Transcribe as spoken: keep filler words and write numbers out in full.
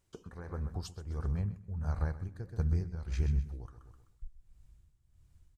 reben posteriorment una rèplica també d'argent pur.